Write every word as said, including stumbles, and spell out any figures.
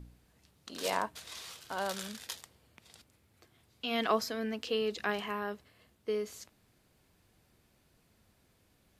yeah. Um, and also in the cage I have this